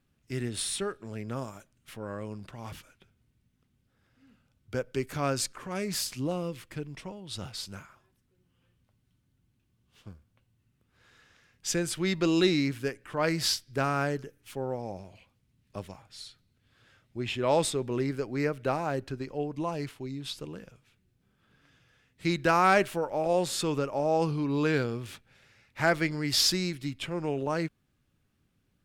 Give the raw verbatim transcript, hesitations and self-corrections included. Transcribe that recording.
it is certainly not for our own profit, but because Christ's love controls us now. Since we believe that Christ died for all of us, we should also believe that we have died to the old life we used to live. He died for all so that all who live, having received eternal life,